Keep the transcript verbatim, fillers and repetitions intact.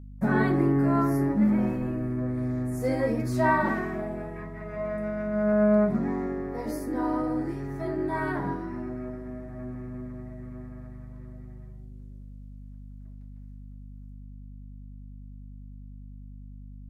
Finally calls her name, still you try. There's no leaving now.